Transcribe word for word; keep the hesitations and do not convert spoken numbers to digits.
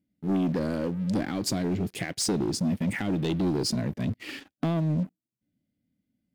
read uh, The Outsiders with Cap Cities, and I think, how did they do this and everything? Um,